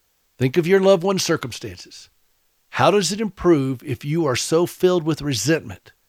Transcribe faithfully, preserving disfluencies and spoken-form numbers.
Think of your loved one's circumstances. How does it improve if you are so filled with resentment